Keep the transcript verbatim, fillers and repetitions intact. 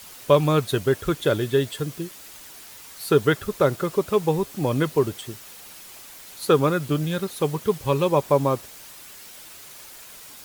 ବାପା ମା' ଯେବେଠୁ ଚାଲି ଯାଇଛନ୍ତି, ସେବେଠୁ ତାଙ୍କ କଥା ବହୁତ ମନେ ପଡ଼ୁଛି । ସେମାନେ ଦୁନିଆର ସବୁଠୁ ଭଲ ବାପା ମା' ।